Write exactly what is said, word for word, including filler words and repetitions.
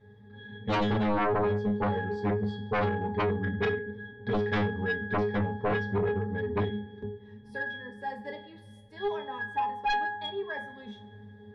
Internal worldwide supplier, the safest supplier will give a rebate, discounted rate, discounted price, whatever it may be. Surgener says that if you still are not satisfied with any resolution